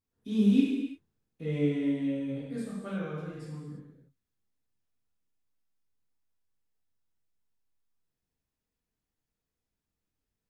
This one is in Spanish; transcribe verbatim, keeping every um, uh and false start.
Y eh, eso, ¿cuál era la otra? Ya se me olvidó.